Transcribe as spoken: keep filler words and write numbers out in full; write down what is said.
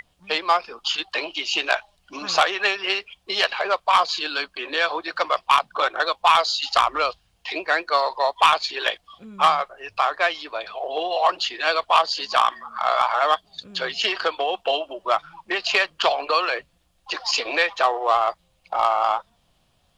起碼條柱頂住先啊，唔使呢啲啲人喺個巴士裏邊咧，好似今日八個人喺個巴士站度挺緊個個巴士嚟、嗯、啊！大家以為好安全喺個巴士站係嘛？隨之佢冇保護㗎，呢車撞到嚟，直情咧就啊啊